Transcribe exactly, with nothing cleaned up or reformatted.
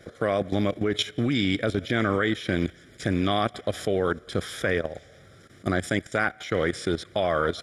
problem at which we as a generation cannot afford to fail. And I think that choice is ours.